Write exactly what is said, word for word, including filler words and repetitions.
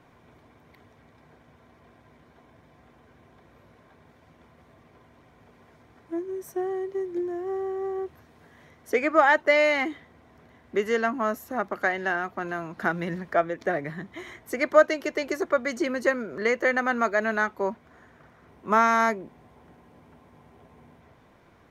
One-sided love. Sige po ate. Busy lang ko sa pakain lang ako ng camel. Camel talaga. Sige po, thank you, thank you sa pabidji mo dyan. Later naman mag ano na ako. Mag